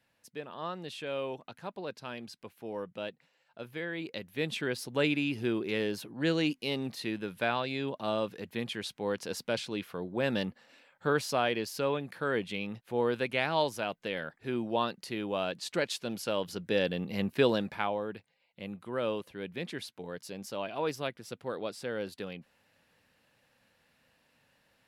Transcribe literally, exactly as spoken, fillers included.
It's been on the show a couple of times before, but a very adventurous lady who is really into the value of adventure sports, especially for women. Her site is so encouraging for the gals out there who want to uh, stretch themselves a bit and, and feel empowered and grow through adventure sports. And so I always like to support what Sarah is doing.